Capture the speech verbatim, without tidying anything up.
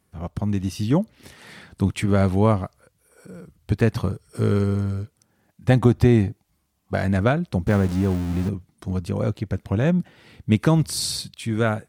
va prendre des décisions. Donc tu vas avoir euh, peut-être euh, d'un côté bah, un aval, ton père va dire, ou les, on va dire ouais, ok, pas de problème. Mais quand tu vas